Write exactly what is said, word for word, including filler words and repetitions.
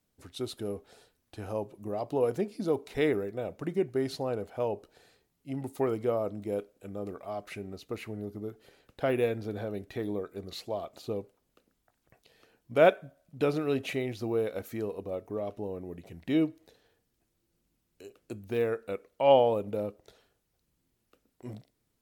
Francisco to help Garoppolo. I think he's okay right now. Pretty good baseline of help even before they go out and get another option, especially when you look at the tight ends and having Taylor in the slot. So that doesn't really change the way I feel about Garoppolo and what he can do there at all. And uh,